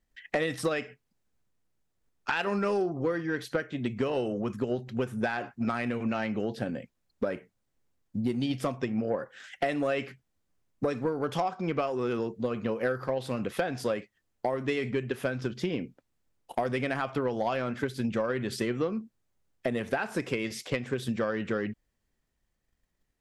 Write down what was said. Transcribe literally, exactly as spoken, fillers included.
And it's like, I don't know where you're expecting to go with goal with that nine oh nine goaltending. Like, you need something more. And like, like we're we're talking about like you know Erik Karlsson on defense. Like, are they a good defensive team? Are they going to have to rely on Tristan Jarry to save them? And if that's the case, can Tristan Jarry Jarry